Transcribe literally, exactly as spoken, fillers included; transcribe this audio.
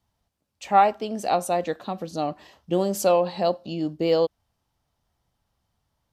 Try things outside your comfort zone. Doing so help you build